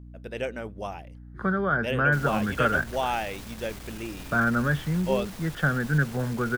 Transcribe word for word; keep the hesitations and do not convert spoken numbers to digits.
but they don't know why. خانواده از مرز آمریکا رد. Why you don't believe. برنامه‌ش این بود یه چمدون بمب گذاری